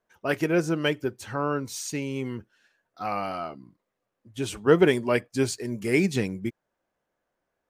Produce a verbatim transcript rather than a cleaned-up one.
Like, it doesn't make the turn seem um, just riveting, like just engaging.